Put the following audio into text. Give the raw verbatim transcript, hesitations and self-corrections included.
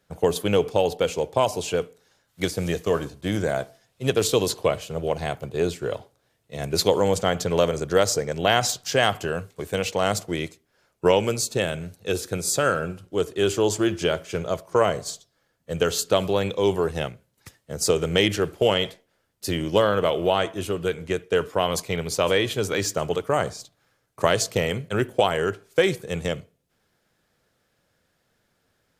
Of course, we know Paul's special apostleship gives him the authority to do that. And yet there's still this question of what happened to Israel. And this is what Romans nine, ten, eleven is addressing. And last chapter, we finished last week, Romans ten is concerned with Israel's rejection of Christ, and they're stumbling over him. And so the major point to learn about why Israel didn't get their promised kingdom of salvation is they stumbled at Christ. Christ came and required faith in him.